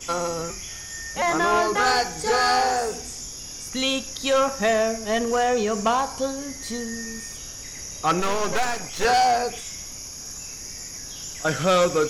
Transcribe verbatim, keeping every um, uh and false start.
Uh, and all that jazz. Slick your hair and wear your bottle juice. I know that jazz. I heard that